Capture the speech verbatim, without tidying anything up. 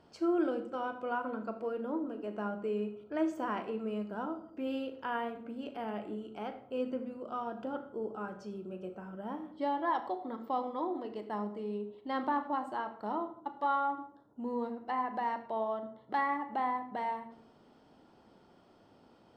chú lối to plong là cái bôi nó mấy cái tàu thì lấy xài email đó b i b r e at a w r dot org mấy cái tàu đó do đó cúc là phong nó mấy cái tàu thì nam ba WhatsApp có upon mùa ba ba pon ba ba ba